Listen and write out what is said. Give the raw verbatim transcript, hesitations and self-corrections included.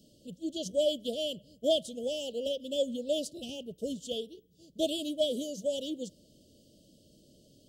If you just waved your hand once in a while to let me know you're listening, I'd appreciate it. But anyway, here's what he was